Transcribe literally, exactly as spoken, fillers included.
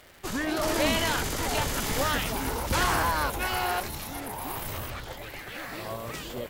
Man up! Get the blind! Ah! Oh shit.